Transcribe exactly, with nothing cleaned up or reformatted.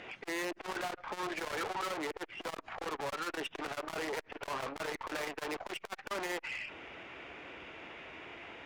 دولت ها جای اورانی بسیار پربار رو داشتیم، هم برای ابتدا هم برای کلاهی زنی. خوشبختانه